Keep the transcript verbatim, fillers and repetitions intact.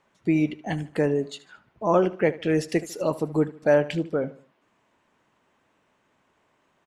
speed, and courage, all characteristics of a good paratrooper.